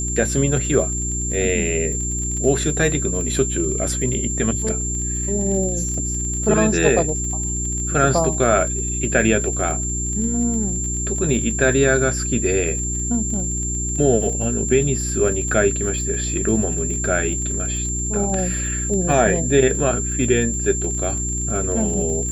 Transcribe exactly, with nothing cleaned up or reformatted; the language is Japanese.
休みの日は、えー、欧州大陸の方にしょっちゅう遊びに行ってました。うん、フランスとかですかね。フランスとかイタリアとか、うん、特にイタリアが好きで、うんうん、もうあのベニスはにかい行きましたし、ローマもにかい行きました。はい。で、まあ、フィレンツェとか、あのーうん